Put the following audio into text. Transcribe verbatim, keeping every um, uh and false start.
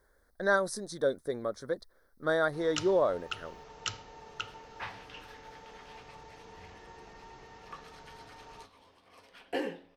And now, since you don't think much of it, may I hear your own account?